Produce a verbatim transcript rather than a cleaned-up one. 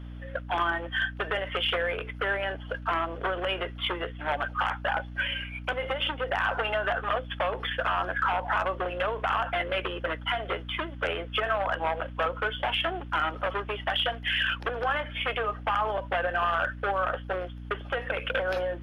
on the beneficiary experience um, related to this enrollment process. In addition to that, we know that most folks on this call probably know about and maybe even attended Tuesday's General Enrollment Broker session, um, overview session. We wanted to do a follow-up webinar for some specific areas